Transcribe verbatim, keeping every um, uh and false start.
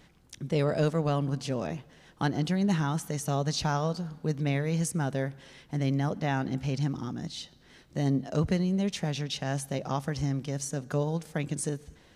They were overwhelmed with joy. On entering the house, they saw the child with Mary, his mother, and they knelt down and paid him homage. Then, opening their treasure chest, they offered him gifts of gold, frankincense,